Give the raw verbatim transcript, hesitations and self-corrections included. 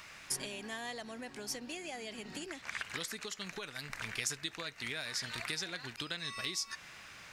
Eh, nada del amor me produce envidia de Argentina. Los ticos concuerdan en que este tipo de actividades enriquece la cultura en el país.